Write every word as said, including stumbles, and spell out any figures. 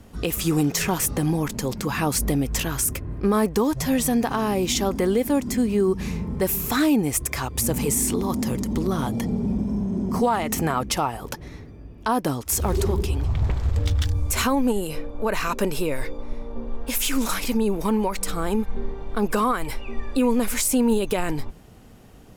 If you entrust the mortal to House Dimitrescu, my daughters and I shall deliver to you the finest cups of his slaughtered blood. Quiet now, child. Adults are talking. Tell me what happened here. If you lie to me one more time, I'm gone. You will never see me again.